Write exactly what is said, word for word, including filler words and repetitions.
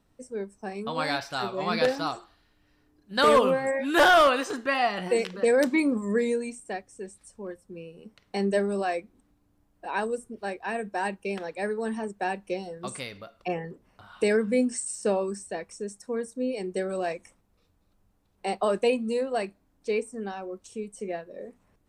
We were playing. Oh my gosh! Stop! Oh my gosh! Stop! No! Were, no! This is bad. They, this is bad. They were being really sexist towards me, and they were like, I was like, I had a bad game. Like everyone has bad games. Okay, but and they were being so sexist towards me, and they were like, and oh, they knew like Jason and I were cute together,